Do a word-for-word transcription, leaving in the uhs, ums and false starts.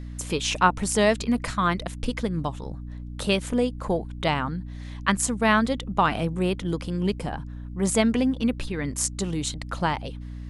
Fish are preserved in a kind of pickling bottle, carefully corked down and surrounded by a red-looking liquor resembling in appearance diluted clay.